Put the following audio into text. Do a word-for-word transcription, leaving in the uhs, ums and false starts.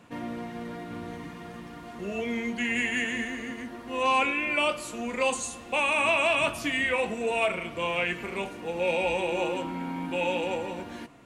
Un dì all'azzurro spazio guardai profondo